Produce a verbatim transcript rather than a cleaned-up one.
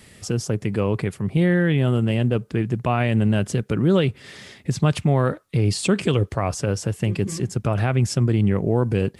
It's like they go, okay, from here, you know, then they end up, they, they buy and then that's it. But really, it's much more a circular process. I think mm-hmm. it's it's about having somebody in your orbit